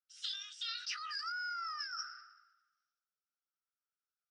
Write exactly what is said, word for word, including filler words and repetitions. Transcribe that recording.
新鲜出炉！